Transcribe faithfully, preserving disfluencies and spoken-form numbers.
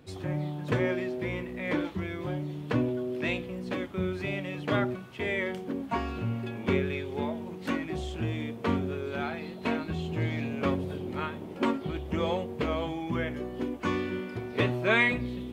Well, he's been everywhere, thinking circles in his rocking chair. Well, he walks in his sleep with the light down the street, lost his mind, but don't know where. He thinks